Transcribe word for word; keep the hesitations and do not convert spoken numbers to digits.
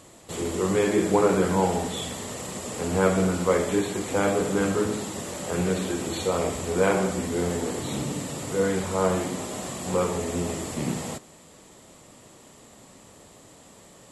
or maybe at one of their homes, and have them invite just the cabinet members and Mister Desai. Now that would be very nice, very high level meeting.